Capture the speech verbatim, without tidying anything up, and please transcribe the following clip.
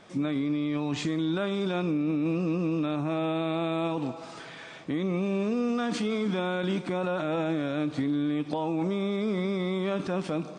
اثنين يغشي الليل النهار إن في ذلك لآيات لقوم يتفكرون